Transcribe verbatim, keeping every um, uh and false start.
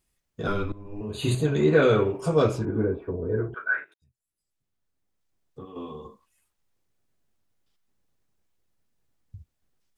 あの、システムエラーをカバーするぐらいしかもうやることない。うん。